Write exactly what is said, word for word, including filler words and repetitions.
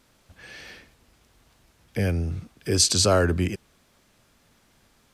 and its desire to be